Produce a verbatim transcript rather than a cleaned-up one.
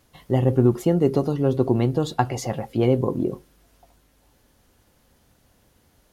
La reproducción de todos los documentos a que se refiere Bobbio.